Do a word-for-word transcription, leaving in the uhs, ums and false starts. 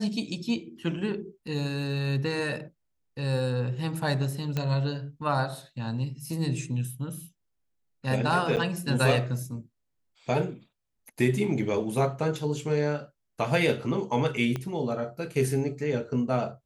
ki iki türlü e, de e, hem faydası hem zararı var. Yani siz ne düşünüyorsunuz? Yani Bence daha de hangisine daha uzak yakınsın? ben dediğim gibi uzaktan çalışmaya daha yakınım ama eğitim olarak da kesinlikle yakında